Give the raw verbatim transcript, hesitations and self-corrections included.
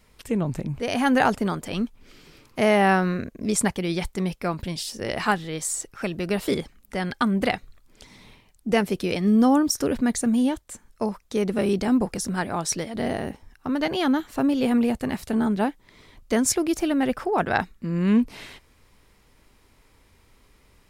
alltid någonting. Det händer alltid någonting. Eh, vi snackade ju jättemycket om prins Harrys självbiografi, den andra. Den fick ju enormt stor uppmärksamhet och det var ju i den boken som Harry avslöjade ja, men den ena familjehemligheten efter den andra. Den slog ju till och med rekord, va? Mm.